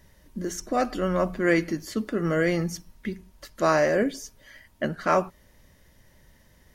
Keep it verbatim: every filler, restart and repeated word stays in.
The squadron operated Supermarine Spitfires and Hawk